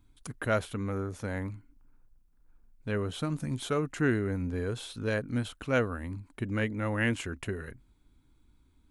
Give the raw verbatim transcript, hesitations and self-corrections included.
the custom of the thing. There was something so true in this that Miss Clevering could make no answer to it.